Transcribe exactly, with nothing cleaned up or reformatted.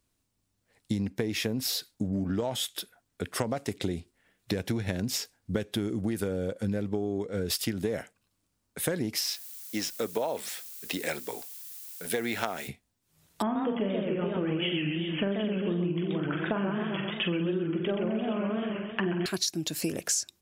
in patients who lost uh, traumatically their two hands, but uh, with uh, an elbow uh, still there. Felix is above the elbow, very high. On the day of the operation, surgeons will need to work fast to remove the donor and attach them to Felix.